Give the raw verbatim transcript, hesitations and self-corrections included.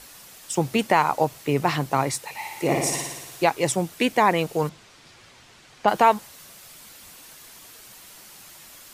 sun pitää oppia vähän taistelemaan, tiedätkö? Ja, ja sun pitää niin kuin, tää on